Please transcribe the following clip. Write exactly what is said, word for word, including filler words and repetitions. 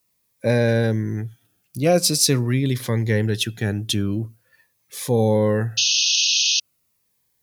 Um, yeah, it's it's a really fun game that you can do for